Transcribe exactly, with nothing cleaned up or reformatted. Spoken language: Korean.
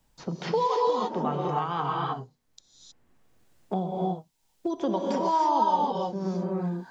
그래서 투어 같은 것도 많더라. 어, 호주 막 투어, 막 무슨